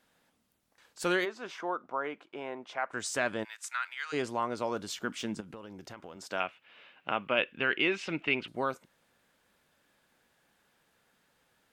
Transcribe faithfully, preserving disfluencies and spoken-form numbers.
So there is a short break in chapter seven. It's not nearly as long as all the descriptions of building the temple and stuff, uh, but there is some things worth